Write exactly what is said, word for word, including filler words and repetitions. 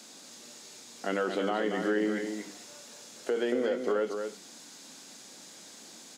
And there's a ninety degree fitting that threads